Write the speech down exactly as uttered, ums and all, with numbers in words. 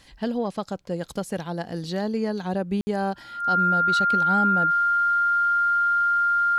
هل هو فقط يقتصر على الجالية العربية أم بشكل عام؟